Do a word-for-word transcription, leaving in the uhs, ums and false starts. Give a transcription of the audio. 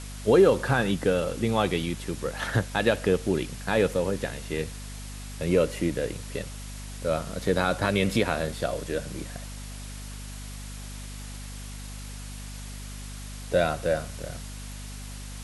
我有看一个另外一个 YouTuber， 他叫哥布林，他有时候会讲一些很有趣的影片，对吧？而且他他年纪还很小，我觉得很厉害。对啊，对啊，对啊。